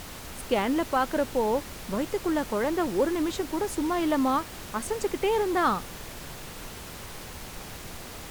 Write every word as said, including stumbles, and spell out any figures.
ஸ்கேன்ல பாக்குறப்போ வயித்துக்குள்ள குழந்தை ஒரு நிமிஷம் கூட சும்மா இல்லம்மா, அசைஞ்சுக்கிட்டே இருந்தான்.